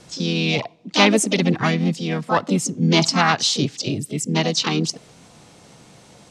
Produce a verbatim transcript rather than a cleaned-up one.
You gave us a bit of an overview of what this meta shift is, this meta change.